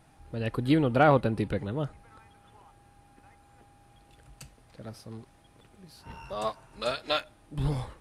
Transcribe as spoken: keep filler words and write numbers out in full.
Veď ako divno draho ten typek nemá. Teraz som... Oh, ne, ne.